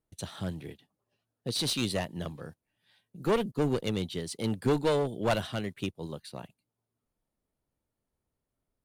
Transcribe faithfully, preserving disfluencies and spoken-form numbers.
It's one hundred. Let's just use that number. Go to Google Images and Google what one hundred people looks like.